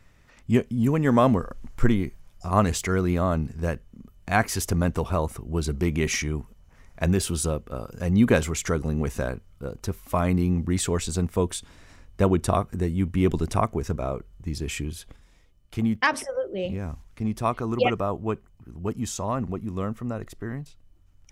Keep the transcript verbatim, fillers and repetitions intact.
You, you and your mom were pretty honest early on that access to mental health was a big issue, and this was a, uh, and you guys were struggling with that, uh, to finding resources and folks that would talk, that you'd be able to talk with about these issues. Can you? Absolutely. Yeah. Can you talk a little yeah. bit about what what you saw and what you learned from that experience?